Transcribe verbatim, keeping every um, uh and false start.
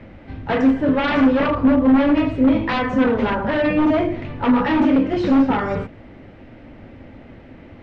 Acısı var mı yok mu, bunların hepsini Elçin Hanım'dan öğreneceğiz. Ama öncelikle şunu sormak